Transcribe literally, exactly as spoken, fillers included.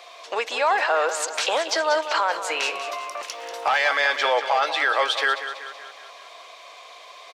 with your host, Angelo Ponzi. I am Angelo Ponzi, your host here.